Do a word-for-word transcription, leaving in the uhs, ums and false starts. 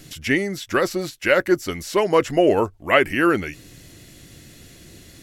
Jeans, dresses, jackets, and so much more right here in the